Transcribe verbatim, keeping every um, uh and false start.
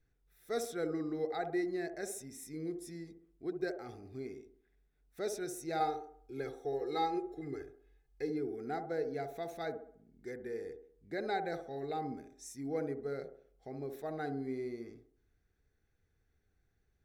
Fesre lolo aɖe nye esi si ŋuti wode ahuhɔe. Fesre sia le xɔ la ŋkume eye wòna be yafafa geɖe gena ɖe xɔ la me si wɔnɛ be xɔ me fana nyuie.